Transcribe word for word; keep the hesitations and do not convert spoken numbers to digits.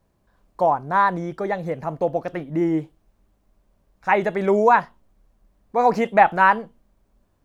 ก่อนหน้านี้ก็ยังเห็นทำตัวปกติดีใครจะไปรู้อะว่าเขาคิดแบบนั้น